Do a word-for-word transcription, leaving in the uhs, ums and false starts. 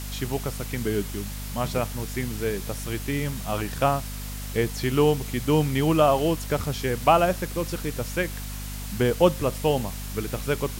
שיווק עסקים ביוטיוב. מה שאנחנו עושים זה תסריטים, עריכה, צילום, קידום, ניהול הערוץ, ככה שבעל העסק לא צריך להתעסק בעוד פלטפורמה ולתחזק עוד